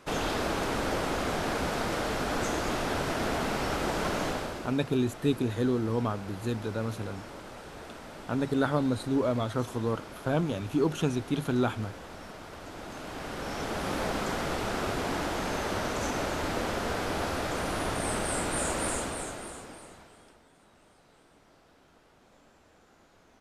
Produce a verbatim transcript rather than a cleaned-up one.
عندك الستيك الحلو اللي هو مع بالزبده ده مثلا. عندك اللحمه المسلوقه مع شويه خضار، فاهم؟ يعني في اوبشنز كتير في اللحمه.